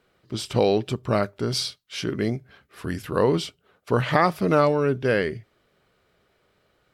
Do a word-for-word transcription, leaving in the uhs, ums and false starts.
was told to practice shooting free throws for half an hour a day.